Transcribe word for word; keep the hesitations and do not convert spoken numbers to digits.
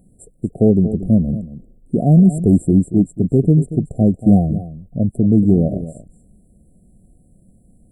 According to Pennant, the only species which the Britons could take young and familiar of.